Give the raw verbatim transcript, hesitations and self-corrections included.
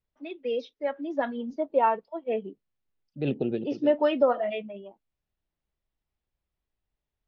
अपने देश पे अपनी जमीन से प्यार तो है ही। बिल्कुल बिल्कुल इसमें बिल्कुल। कोई दो राय नहीं है।